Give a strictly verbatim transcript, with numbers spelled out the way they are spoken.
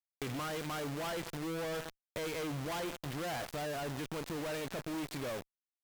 My my wife wore a, a white dress. I, I just went to a wedding a couple weeks ago.